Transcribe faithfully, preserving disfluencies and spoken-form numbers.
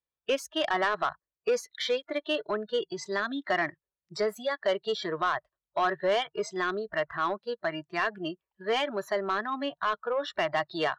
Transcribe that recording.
इसके अलावा इस क्षेत्र के उनके इस्लामीकरण, जजिया कर की शुरुआत और गैर इस्लामी प्रथाओं के परित्याग ने गैर मुसलमानों में आक्रोश पैदा किया।